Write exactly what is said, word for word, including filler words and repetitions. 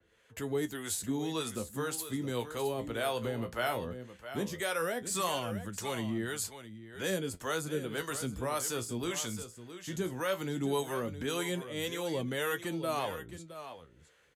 her way through school as the first female co-op at Alabama Power. Then she got her Exxon for twenty years. Then, as president of Emerson Process Solutions, she took revenue to over a billion annual American dollars.